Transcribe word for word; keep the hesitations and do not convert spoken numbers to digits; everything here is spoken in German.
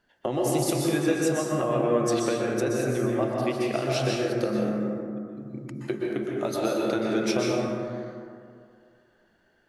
Man muss nicht so viele Sätze machen, aber wenn man sich bei den Sätzen, die man macht, richtig anstrengt, dann, also dann wird schon